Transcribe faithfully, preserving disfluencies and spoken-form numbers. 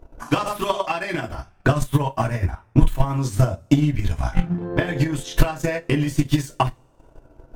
Gastro Arena'da. Gastro Arena. Mutfağınızda iyi biri var. Bergius Straße elli sekiz